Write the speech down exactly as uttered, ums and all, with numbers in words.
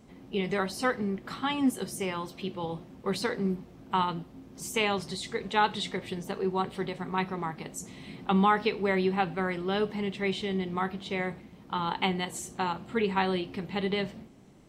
you know, there are certain kinds of salespeople or certain um, sales descri- job descriptions that we want for different micro markets. A market where you have very low penetration and market share, uh, and that's uh, pretty highly competitive.